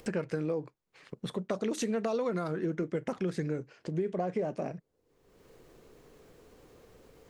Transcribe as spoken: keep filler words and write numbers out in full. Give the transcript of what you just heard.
करते हैं लोग। उसको टकलू सिंगर डालोगे ना यूट्यूब पे, टकलू सिंगर, तो बी पड़ा के आता है।